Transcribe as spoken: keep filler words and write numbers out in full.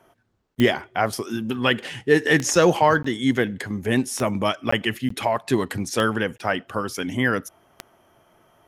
Yeah, absolutely. But like, it, it's so hard to even convince somebody. Like, if you talk to a conservative type person here, it's